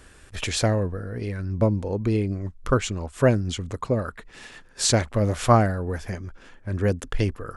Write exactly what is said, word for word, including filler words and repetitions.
Mister Sowerberry and Bumble, being personal friends of the clerk, sat by the fire with him and read the paper.